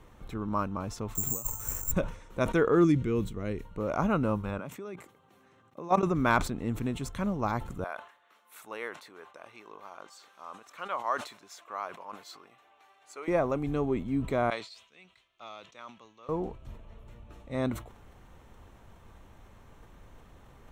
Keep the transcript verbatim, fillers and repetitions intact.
to remind myself as well that they're early builds, right? But I don't know, man. I feel like a lot of the maps in Infinite just kind of lack that flair to it that Halo has. Um, it's kind of hard to describe, honestly. So yeah, let me know what you guys think uh, down below. And of course,